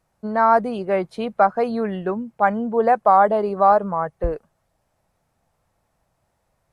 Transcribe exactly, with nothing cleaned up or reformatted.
என்னாது இகழ்ச்சி பகையுள்ளும் பண்புல பாடறிவார் மாட்டு.